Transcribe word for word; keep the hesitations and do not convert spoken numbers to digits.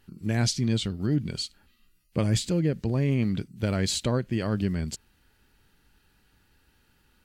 nastiness or rudeness, but I still get blamed that I start the arguments.